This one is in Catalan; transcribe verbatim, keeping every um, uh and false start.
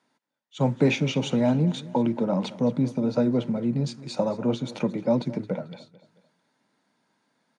Són peixos oceànics o litorals propis de les aigües marines i salabroses tropicals i temperades.